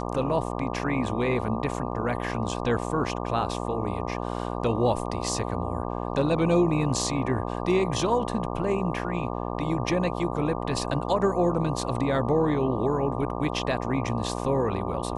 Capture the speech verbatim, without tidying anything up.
The lofty trees wave in different directions their first-class foliage. The wafty sycamore, the Lebanonian cedar, the exalted plane tree, the eugenic eucalyptus, and other ornaments of the arboreal world with which that region is thoroughly well